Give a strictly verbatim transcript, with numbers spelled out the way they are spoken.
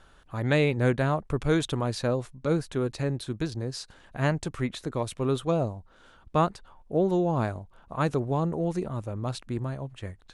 I may, no doubt, propose to myself both to attend to business and to preach the gospel as well, but all the while either one or the other must be my object.